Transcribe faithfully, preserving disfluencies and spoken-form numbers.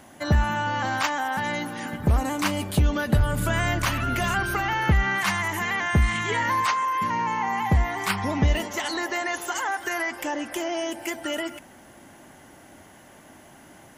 Wanna make you my girlfriend, girlfriend, yeah. वो मेरे चल देने साथ तेरे करके एक तेरे